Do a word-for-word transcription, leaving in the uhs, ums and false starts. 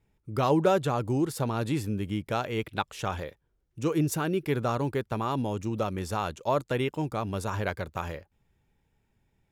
گاؤڈا جاگور سماجی زندگی کا ایک نقشہ ہے جو انسانی کرداروں کے تمام موجودہ مزاج اور طریقوں کا مظاہرہ کرتا ہے۔